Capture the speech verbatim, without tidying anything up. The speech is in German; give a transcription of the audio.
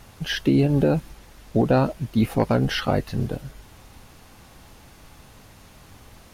Stehende oder die Voranschreitende.